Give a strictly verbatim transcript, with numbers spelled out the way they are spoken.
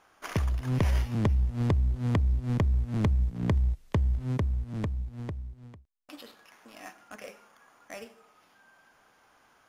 Just, yeah, okay. Ready?